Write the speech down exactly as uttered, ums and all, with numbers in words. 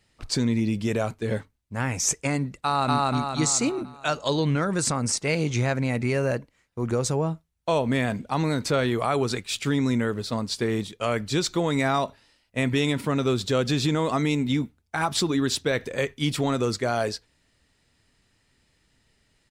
opportunity to get out there. Nice. And um, um, you seem a, a little nervous on stage. You have any idea that it would go so well? Oh, man, I'm going to tell you, I was extremely nervous on stage. Uh, just going out and being in front of those judges, you know, I mean, you absolutely respect each one of those guys.